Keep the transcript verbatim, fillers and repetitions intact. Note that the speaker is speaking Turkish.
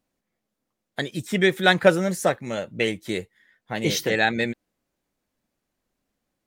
Hani iki bir falan kazanırsak mı belki hani işte elenmemiz